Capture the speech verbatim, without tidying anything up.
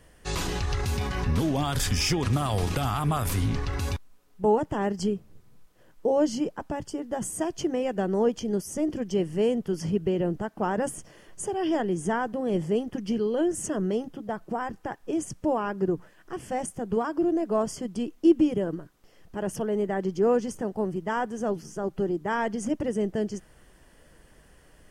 No ar, Jornal da Amavi. Boa tarde. Hoje, a partir das sete e meia da noite, no Centro de Eventos Ribeirão Taquaras, será realizado um evento de lançamento da quarta Expo Agro, a festa do agronegócio de Ibirama. Para a solenidade de hoje, estão convidados as autoridades, representantes